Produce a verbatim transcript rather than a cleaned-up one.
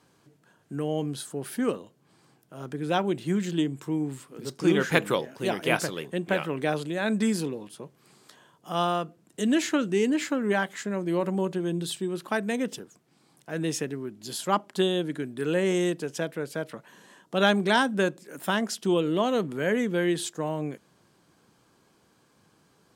norms for fuel, uh, because that would hugely improve it's the cleaner pollution. petrol, yeah. cleaner yeah, gasoline. In, pe- in petrol, yeah. gasoline, and diesel also. Uh, initial, the initial reaction of the automotive industry was quite negative. And they said it was disruptive, we could delay it, et cetera, et cetera. But I'm glad that thanks to a lot of very, very strong